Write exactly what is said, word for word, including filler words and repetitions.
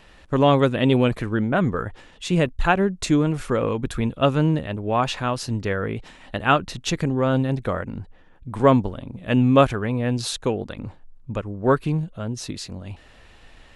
For longer than anyone could remember, she had pattered to and fro between oven and wash-house and dairy, and out to chicken run and garden, grumbling and muttering and scolding, but working unceasingly.